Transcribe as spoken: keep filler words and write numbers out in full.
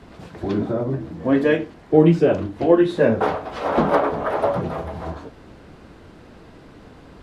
Forty-seven. What do you take? Forty-seven. Forty-seven.